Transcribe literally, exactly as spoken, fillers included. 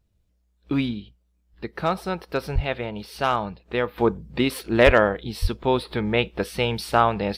의. The consonant doesn't have any sound, therefore this letter is supposed to make the same sound as